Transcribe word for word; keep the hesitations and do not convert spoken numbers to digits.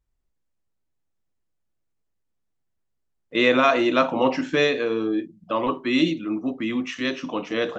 Et là, et là, comment tu fais euh, dans l'autre pays, le nouveau pays où tu es, tu continues à être